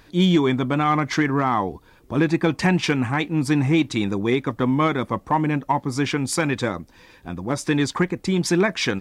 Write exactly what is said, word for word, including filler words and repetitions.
E U in the banana trade row. Political tension heightens in Haiti in the wake of the murder of a prominent opposition senator. And the West Indies cricket team selection